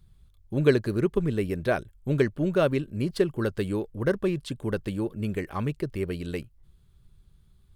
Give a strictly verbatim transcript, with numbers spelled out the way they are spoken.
உங்களுக்கு விருப்பமில்லை என்றால், உங்கள் பூங்காவில் நீச்சல் குளத்தையோ உடற்பயிற்சிக் கூடத்தையோ நீங்கள் அமைக்கத் தேவையில்லை.